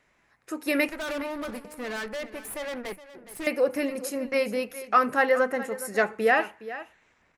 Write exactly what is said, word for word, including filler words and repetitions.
Çok yemekle de aram olmadığı için herhalde pek sevemedim. Sürekli otelin içindeydik. Antalya zaten çok sıcak bir yer.